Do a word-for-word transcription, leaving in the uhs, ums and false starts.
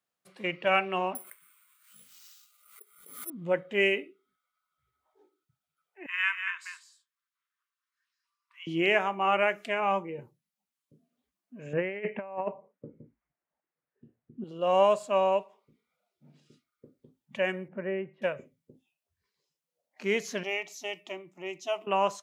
Theta naught बटे M, ये हमारा क्या हो गया, rate of loss of temperature. किस रेट से टेम्परेचर लॉस